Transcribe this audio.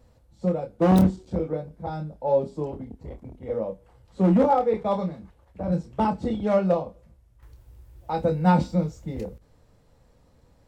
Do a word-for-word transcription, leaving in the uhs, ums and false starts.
so that those children can also be taken care of. So you have a government that is matching your love at a national scale.